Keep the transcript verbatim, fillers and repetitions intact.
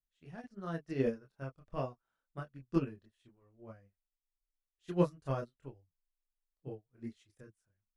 She had an idea that her papa might be bullied if she were away. She wasn't tired at all, or at least she said so.